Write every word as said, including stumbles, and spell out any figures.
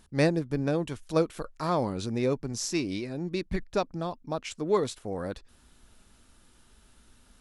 Men have been known to float for hours in the open sea and be picked up not much the worse for it.